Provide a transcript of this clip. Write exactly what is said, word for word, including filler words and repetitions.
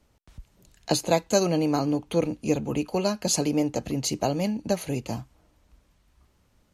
Es tracta d'un animal nocturn i arborícola que s'alimenta principalment de fruita.